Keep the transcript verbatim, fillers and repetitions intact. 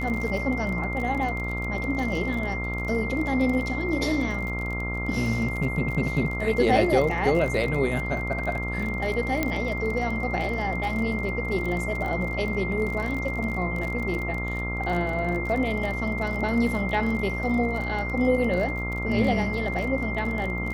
Không, tôi nghĩ không cần hỏi cái đó đâu, mà chúng ta nghĩ rằng là ừ chúng ta nên nuôi chó như thế nào. Tại vì tôi Vậy thấy là là chú cả chú là sẽ nuôi hả? Tại vì tôi thấy nãy giờ tôi với ông có vẻ là đang nghiêng về cái việc là sẽ vợ một em về nuôi quá, chứ không còn là cái việc uh, có nên phân vân bao nhiêu phần trăm việc không mua uh, không nuôi nữa. Tôi nghĩ là gần như là bảy mươi phần trăm là